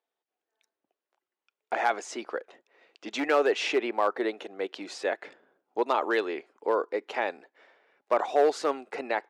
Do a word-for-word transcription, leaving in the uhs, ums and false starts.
I have a secret. Did you know that shitty marketing can make you sick? Well, not really, or it can. But wholesome, connected